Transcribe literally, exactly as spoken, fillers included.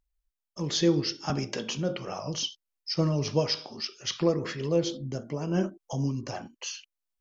Els seus hàbitats naturals són els boscos esclerofil·les de plana o montans.